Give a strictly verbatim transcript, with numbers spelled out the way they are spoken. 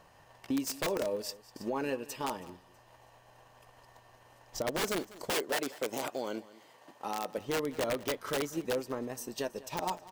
these photos one at a time. So I wasn't quite ready for that one, uh, but here we go. Get crazy. There's my message at the top.